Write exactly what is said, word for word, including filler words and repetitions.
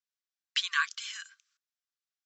Pinagtighed.